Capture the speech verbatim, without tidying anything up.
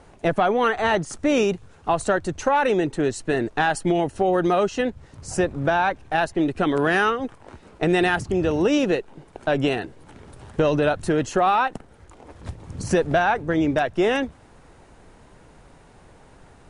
If I want to add speed, I'll start to trot him into his spin. Ask more forward motion, sit back, ask him to come around, and then ask him to leave it again. Build it up to a trot, sit back, bring him back in,